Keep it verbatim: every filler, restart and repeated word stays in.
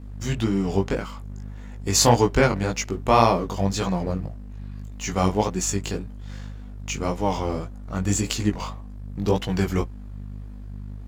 vue de repère. Et sans repère, eh bien, tu peux pas grandir normalement. Tu vas avoir des séquelles. Tu vas avoir euh, un déséquilibre dans ton développement.